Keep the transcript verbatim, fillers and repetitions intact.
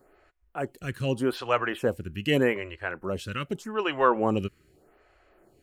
I, I called you a celebrity chef at the beginning, and you kind of brushed that up, but you really were one of the